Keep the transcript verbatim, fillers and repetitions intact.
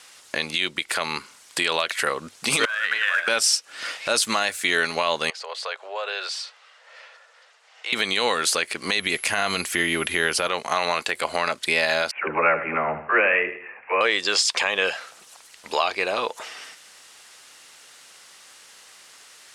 and you become the electrode. You know right, what I mean? Yeah. Like that's that's my fear in welding. So it's like, what is even yours? Like maybe a common fear you would hear is I don't I don't want to take a horn up the ass or whatever, you know. Right. Well, you just kind of block it out.